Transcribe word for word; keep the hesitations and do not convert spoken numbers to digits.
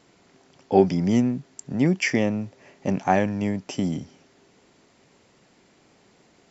Obimin Nutren and Ionil T